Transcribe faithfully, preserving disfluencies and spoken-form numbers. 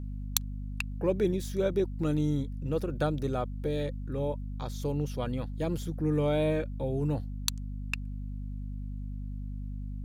Klo beni sue be kplani Notre-Dame de la Paix lo aso nous soignons. Yam suklu lo e ouno.